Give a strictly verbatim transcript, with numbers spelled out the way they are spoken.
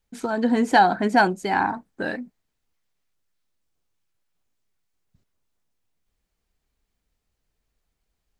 所以就很想很想家。对，